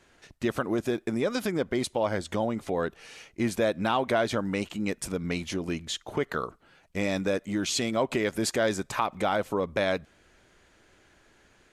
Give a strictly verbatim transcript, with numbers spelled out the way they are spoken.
different with it. And the other thing that baseball has going for it is that now guys are making it to the major leagues quicker, and that you're seeing, okay, if this guy's a top guy for a bad